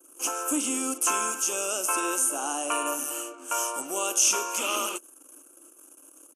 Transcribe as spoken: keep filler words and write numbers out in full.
for you to just decide on what you're gonna